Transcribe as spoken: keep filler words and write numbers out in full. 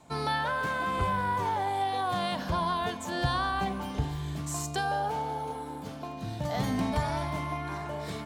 My heart's like stone, and I